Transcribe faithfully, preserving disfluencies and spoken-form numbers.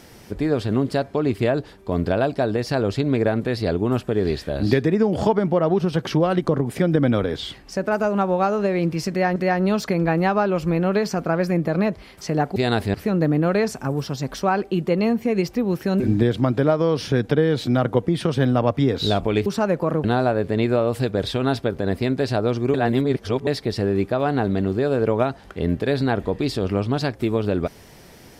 en un chat policial contra la alcaldesa, los inmigrantes y algunos periodistas. Detenido un joven por abuso sexual y corrupción de menores. Se trata de un abogado de veintisiete años que engañaba a los menores a través de Internet. Se le acusa de corrupción de menores, abuso sexual y tenencia y distribución. Desmantelados eh, tres narcopisos en Lavapiés. La policía de corrupción ha detenido a doce personas pertenecientes a dos grupos que se dedicaban al menudeo de droga en tres narcopisos, los más activos del barrio.